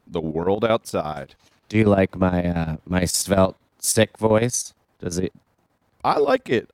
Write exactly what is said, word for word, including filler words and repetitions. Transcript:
the world outside. Do you like my uh, my svelte, sick voice? Does it? I like it.